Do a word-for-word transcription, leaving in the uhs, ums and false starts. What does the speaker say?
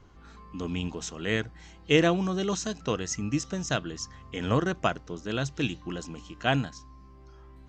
Domingo Soler era uno de los actores indispensables en los repartos de las películas mexicanas.